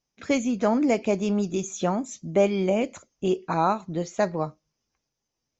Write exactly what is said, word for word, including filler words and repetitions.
Président de l'Académie des sciences, belles-lettres et arts de Savoie.